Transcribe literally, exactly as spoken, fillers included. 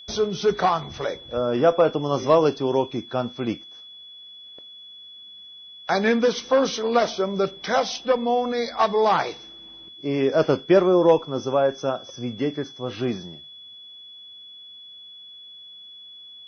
Я поэтому назвал эти уроки «конфликт». And in this first lesson, the testimony of life. И этот первый урок называется «Свидетельство жизни».